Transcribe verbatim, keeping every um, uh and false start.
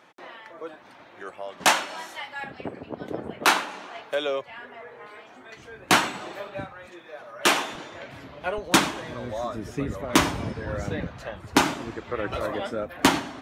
Put your hog. Hello. I don't want to stay in a lot. Ceasefire. We're staying in a tent. We could put our targets up.